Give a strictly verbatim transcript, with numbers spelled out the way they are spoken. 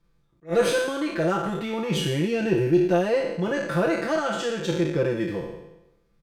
પ્રદર્શનમાંની કલાકૃતિઓની શ્રેણી અને વિવિધતાએ મને ખરેખર આશ્ચર્યચકિત કરી દીધો.